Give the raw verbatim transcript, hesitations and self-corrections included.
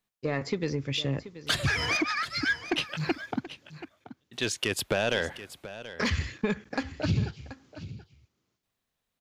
Yeah, too busy for shit. Yeah, too busy for shit. It just gets better. It just gets better.